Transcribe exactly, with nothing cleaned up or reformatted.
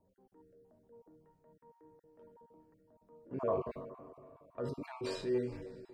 No, as you can see,